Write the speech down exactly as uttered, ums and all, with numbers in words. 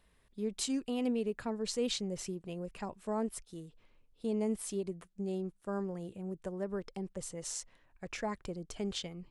Your too animated conversation this evening with Count Vronsky, he enunciated the name firmly and with deliberate emphasis, attracted attention.